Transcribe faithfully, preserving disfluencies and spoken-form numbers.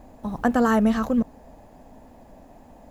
อ๋ออันตรายไหมคะคุณหมอ